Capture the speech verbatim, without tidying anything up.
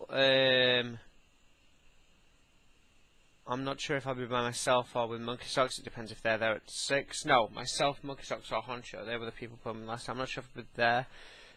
um, I'm not sure if I'll be by myself or with Monkey Socks. It depends if they're there at six. No, myself, Monkey Socks or Honcho. They were the people playing last time. I'm not sure if I'll be there.